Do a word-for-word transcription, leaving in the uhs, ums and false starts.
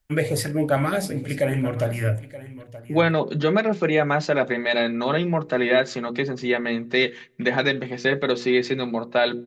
envejecer nunca más implica la inmortalidad. Bueno, yo me refería más a la primera, no la inmortalidad, sino que sencillamente deja de envejecer, pero sigue siendo inmortal.